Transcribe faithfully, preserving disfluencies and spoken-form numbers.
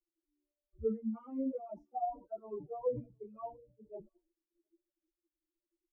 to remind ourselves that although you belong to the